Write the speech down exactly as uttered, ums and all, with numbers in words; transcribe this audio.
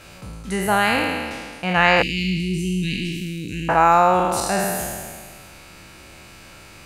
design, and I am using my about a